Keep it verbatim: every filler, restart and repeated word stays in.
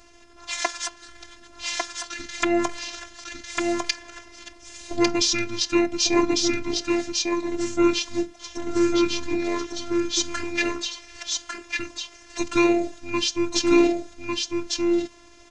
When the scene is go beside the scene is go beside the reverse look, raise the lights, raise the lights, sketch it. The go, Mister Two, Mister Two.